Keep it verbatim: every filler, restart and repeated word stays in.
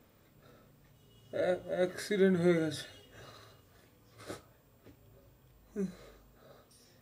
Accident হয়ে গেছে।